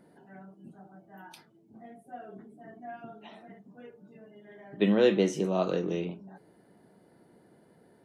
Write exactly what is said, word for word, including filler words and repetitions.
Been really busy a lot lately.